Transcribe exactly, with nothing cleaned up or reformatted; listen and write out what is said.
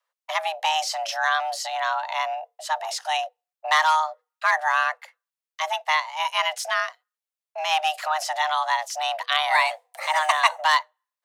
heavy bass and drums, you know, and so basically metal, hard rock. I think that, and it's not maybe coincidental that it's named Iron. Right. I don't know, but